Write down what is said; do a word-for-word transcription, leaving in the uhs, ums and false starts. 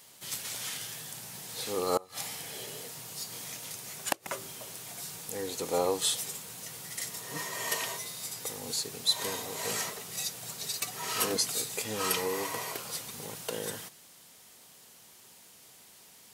So, uh, there's the valves. I want to see them spin a little bit. There's the cam lobe right there.